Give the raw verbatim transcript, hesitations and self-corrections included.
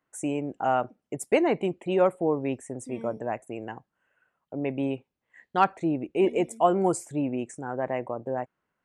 vaccine. Uh, it's been, I think, three or four weeks since we mm. got the vaccine now. Or maybe not three, it, it's almost three weeks now that I got the vaccine.